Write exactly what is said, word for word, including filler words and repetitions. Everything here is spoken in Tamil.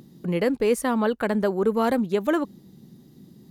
உன்னிடம் பேசாமல் கடந்த ஒரு வாரம் எவ்வளவு